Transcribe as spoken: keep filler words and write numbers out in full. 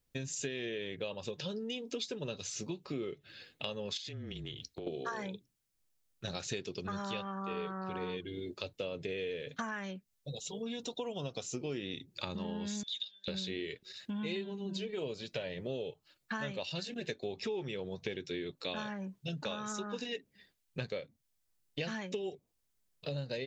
先生が、まあ、その担任としてもなんかすごくあの親身にこう、はい、なんか生徒と向き合ってくれる方で、はい、なんかそういうところもなんかすごいあの好きだったし、英語の授業自体もなんか初めてこう興味を持てるというか、はい、なんかそこでなんかやっと、はい、なんか英